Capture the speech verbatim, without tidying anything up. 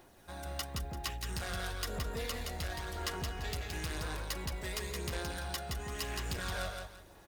nakupenda, nakupenda, nakupenda.